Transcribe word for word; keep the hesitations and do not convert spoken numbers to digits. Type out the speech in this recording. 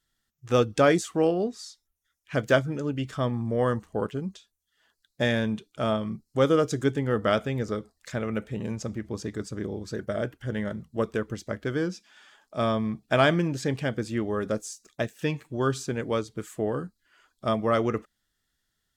the dice rolls have definitely become more important. And um, whether that's a good thing or a bad thing is a kind of an opinion. Some people say good, some people will say bad, depending on what their perspective is. Um, and I'm in the same camp as you, where that's, I think, worse than it was before, um, where I would have